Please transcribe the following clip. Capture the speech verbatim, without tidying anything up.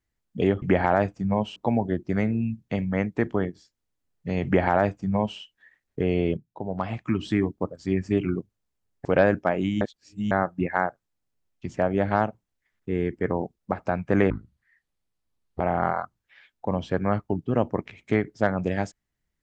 Ellos viajar a destinos como que tienen en mente, pues, eh, viajar a destinos eh, como más exclusivos, por así decirlo, fuera del país, sí, a viajar, que sea viajar, eh, pero bastante lejos para conocer nuevas culturas, porque es que San Andrés